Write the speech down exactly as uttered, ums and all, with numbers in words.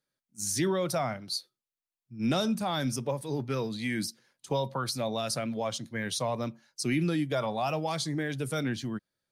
Zero times. None times the Buffalo Bills used twelve personnel last time the Washington Commanders saw them. So even though you've got a lot of Washington Commanders defenders who were